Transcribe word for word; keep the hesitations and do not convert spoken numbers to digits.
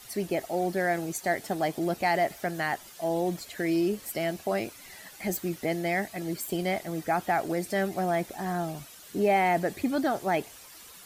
as we get older and we start to like look at it from that old tree standpoint, because we've been there and we've seen it and we've got that wisdom, we're like, oh yeah, but people don't like